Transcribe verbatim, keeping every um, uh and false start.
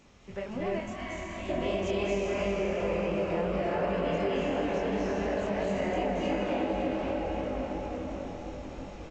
Bermúdez.